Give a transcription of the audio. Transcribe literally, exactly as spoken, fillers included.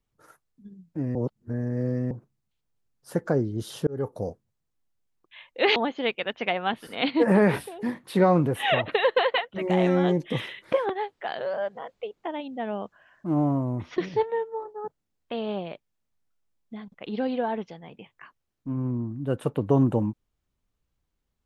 えーえー世界一周旅行。面白いけど違いますね。えー違うんですか？え違います。ーと、でもなんか、うーん、なんて言ったらいいんだろうん、う。進むものって、なんかいろいろあるじゃないですか。うん、じゃあちょっとどんどん